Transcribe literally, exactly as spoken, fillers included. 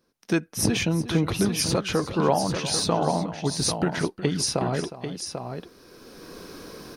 The decision to include such a raunchy song with the spiritual A-side